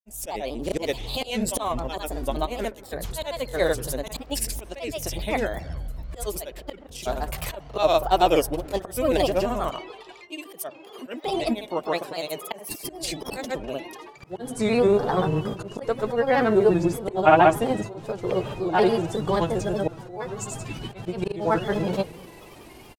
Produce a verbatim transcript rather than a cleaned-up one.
setting, you'll get hands-on lessons on the answers, characters, and techniques for the basic hair. Skills that could above others will pursue a job. You can start primping in your clients as soon as you graduate. Once you um, complete the program, you'll use the lessons, which will allow you to go into the course, be more for me.